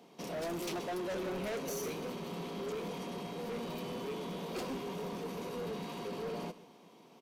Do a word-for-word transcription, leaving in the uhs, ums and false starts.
Para hindi matanggal yung hex.